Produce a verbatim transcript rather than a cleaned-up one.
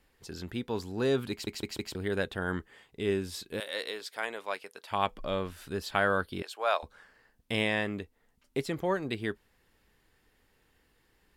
And people's lived experience, you'll hear that term, is is kind of like at the top of this hierarchy as well. And it's important to hear